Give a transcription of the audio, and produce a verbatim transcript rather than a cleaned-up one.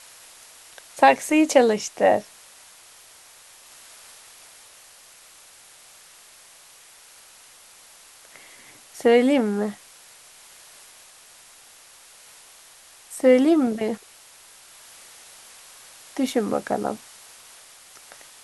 Saksıyı çalıştır. Söyleyeyim mi? Söyleyeyim mi? Düşün bakalım.